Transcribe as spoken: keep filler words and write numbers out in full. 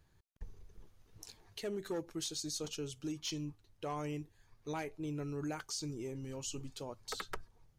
Chemical processes such as bleaching, dyeing, lightening and relaxing hair may also be taught.